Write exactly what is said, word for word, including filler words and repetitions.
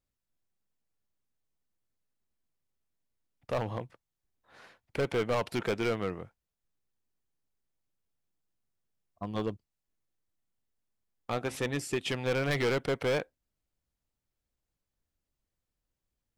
Tamam. Pepe mi Abdülkadir Ömür mü? Anladım. Kanka senin seçimlerine göre Pepe